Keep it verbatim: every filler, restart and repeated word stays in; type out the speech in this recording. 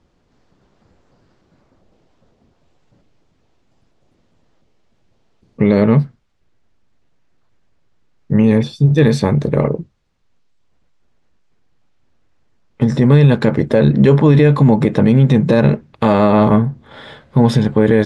Claro, mira, eso es interesante, la verdad. El tema de la capital, yo podría como que también intentar, ah, ¿cómo se le podría